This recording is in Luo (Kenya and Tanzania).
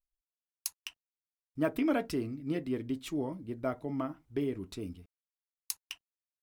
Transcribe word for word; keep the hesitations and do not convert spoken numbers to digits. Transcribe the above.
Nyathi marateng' nie dier dichwo gi dhako ma beye rotenge.